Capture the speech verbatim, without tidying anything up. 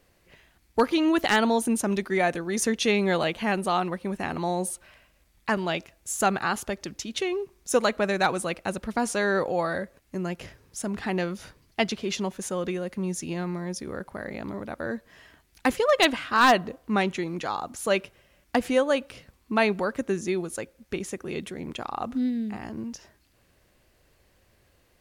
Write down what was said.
working with animals in some degree, either researching or like hands-on working with animals, and like some aspect of teaching. So like whether that was like as a professor or in like some kind of educational facility like a museum or a zoo or aquarium or whatever. I feel like I've had my dream jobs. Like I feel like my work at the zoo was like basically a dream job. Mm. And